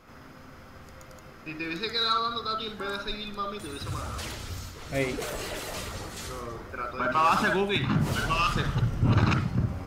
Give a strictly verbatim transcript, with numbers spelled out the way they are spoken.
Si te hubiese quedado dando Tati en vez de seguir mami, te hubiese matado. Ey. Voy para base, Cookie. Voy para base.